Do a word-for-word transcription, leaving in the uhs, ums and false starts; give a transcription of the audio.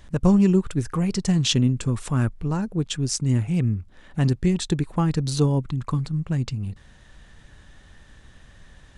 The pony looked with great attention into a fire plug which was near him, and appeared to be quite absorbed in contemplating it.